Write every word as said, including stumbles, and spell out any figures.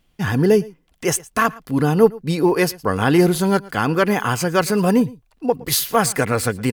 हामीलाई त्यस्ता पुरानो पिओएस प्रणालीहरूसँग काम गर्ने आशा गर्छन् भनी म विश्वास गर्न सक्दिनँ।